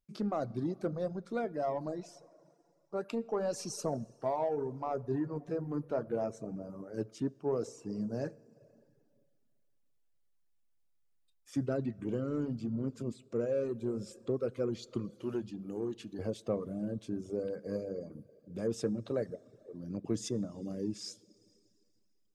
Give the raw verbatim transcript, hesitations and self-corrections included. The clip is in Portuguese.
que Madrid também é muito legal, mas para quem conhece São Paulo, Madrid não tem muita graça, não. É tipo assim, né? Cidade grande, muitos prédios, toda aquela estrutura de noite, de restaurantes, é, é- deve ser muito legal. Eu não conheci não, mas